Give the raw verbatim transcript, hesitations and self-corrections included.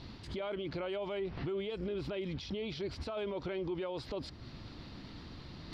Armii Krajowej był jednym z najliczniejszych w całym okręgu białostockim.